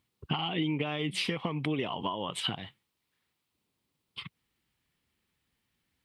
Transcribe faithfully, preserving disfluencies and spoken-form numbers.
他应该切换不了吧？我猜。